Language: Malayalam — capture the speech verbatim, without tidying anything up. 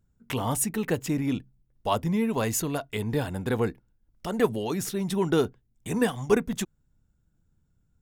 ക്ലാസിക്കൽ കച്ചേരിയിൽ പതിനേഴ് വയസ്സുള്ള എന്റെ അനന്തരവൾ തന്റെ വോയിസ് റേഞ്ച് കൊണ്ട് എന്നെ അമ്പരപ്പിച്ചു.